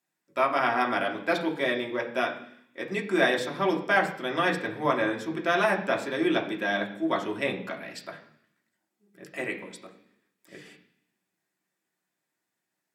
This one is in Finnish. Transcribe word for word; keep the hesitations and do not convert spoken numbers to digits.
Tämä on vähän hämärä, mutta tässä lukee, että, että nykyään, jos sä haluat päästä tuonne naisten huoneelle, niin sun pitää lähettää sille ylläpitäjälle kuva sun henkkareista. Et erikoista. Et